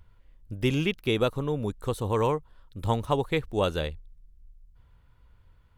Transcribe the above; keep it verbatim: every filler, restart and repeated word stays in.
দিল্লীত কেইবাখনো মুখ্য চহৰৰ ধ্বংসাবশেষ পোৱা যায়।